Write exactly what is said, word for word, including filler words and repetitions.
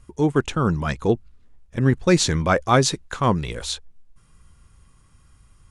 overturn Michael and replace him by Isaac Comnenus.